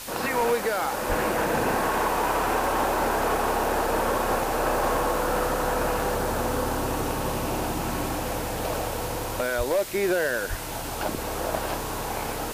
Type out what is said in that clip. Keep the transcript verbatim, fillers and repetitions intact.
Let's see what we got. Well, looky there.